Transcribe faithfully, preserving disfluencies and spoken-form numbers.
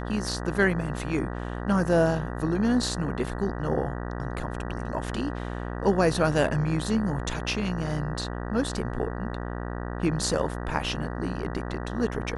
here's the very man for you. Neither voluminous nor difficult nor uncomfortably lofty, always either amusing or touching, and, most important, himself passionately addicted to literature.